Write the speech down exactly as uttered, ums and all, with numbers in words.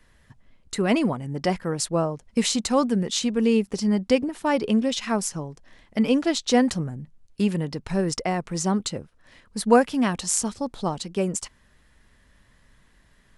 To anyone in the decorous world, if she told them that she believed that in a dignified English household, an English gentleman, even a deposed heir presumptive, was working out a subtle plot against